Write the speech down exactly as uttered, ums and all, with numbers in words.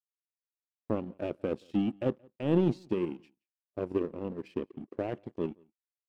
from F S G at any stage of their ownership. He practically